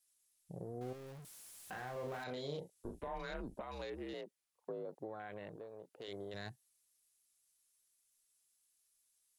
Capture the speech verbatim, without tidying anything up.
โอ้อ่าประมาณนี้ถูกต้องนะถูกต้องเลยที่คุยกับกูมาเนี่ยเรื่องเพลงนี้นะ